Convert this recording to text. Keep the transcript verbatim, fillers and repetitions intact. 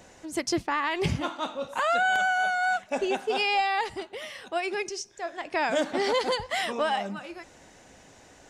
I'm such a fan. Oh, oh, he's here. What are you going to... Sh don't let go. what, what are you going